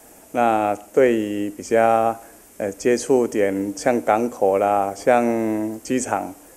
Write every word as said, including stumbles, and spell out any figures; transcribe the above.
那对于比较呃接触点，像港口啦、像机场